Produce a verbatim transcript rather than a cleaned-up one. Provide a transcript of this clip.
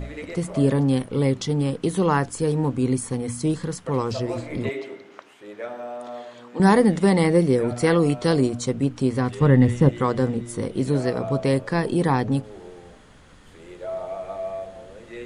testiranje, lečenje, izolacija i mobilisanje svih raspoloživih ljudi. U naredne dve nedelje u celoj Italiji će biti zatvorene sve prodavnice, izuzev apoteka i radnji